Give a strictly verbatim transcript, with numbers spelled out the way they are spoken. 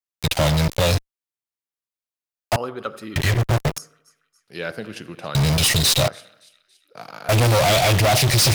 Tanyan play? I'll leave it up to you. Yeah, I think we should go Tanyan just for the stack. Uh, I don't know. I, I drafted Kassadin